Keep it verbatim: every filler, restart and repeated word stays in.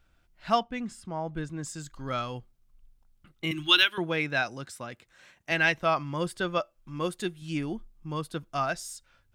helping small businesses grow in whatever way that looks like. And I thought most of uh, most of you, most of us